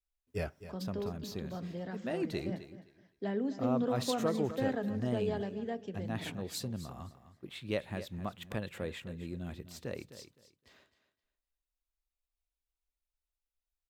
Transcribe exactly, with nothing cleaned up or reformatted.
Yeah, yeah. Sometime soon. It may do. Um, I struggle to name a national cinema which yet has much penetration in the United States.